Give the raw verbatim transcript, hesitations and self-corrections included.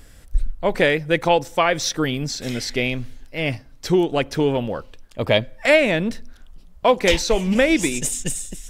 Okay, they called five screens in this game. Eh, two like two of them worked. Okay. And, okay, so maybe,